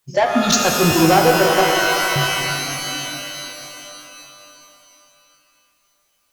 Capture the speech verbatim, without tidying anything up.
La ciutat no està controlada per cap